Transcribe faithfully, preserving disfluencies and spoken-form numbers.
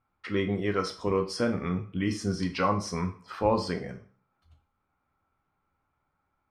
Vorschlägen ihres Produzenten ließen sie Johnson vorsingen.